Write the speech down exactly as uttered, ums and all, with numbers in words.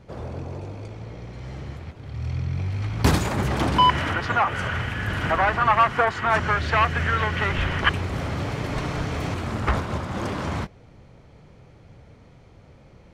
Listen up. Have eyes on a hostile sniper south of your location.